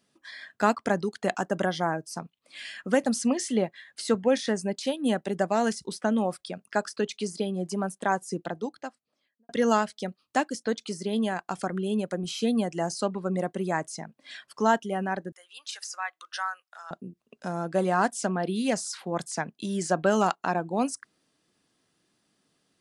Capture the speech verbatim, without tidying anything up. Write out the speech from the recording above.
как продукты отображаются. В этом смысле все большее значение придавалось установке, как с точки зрения демонстрации продуктов на прилавке, так и с точки зрения оформления помещения для особого мероприятия. Вклад Леонардо да Винчи в свадьбу Джан э, Галеаццо, Мария Сфорца и Изабелла Арагонская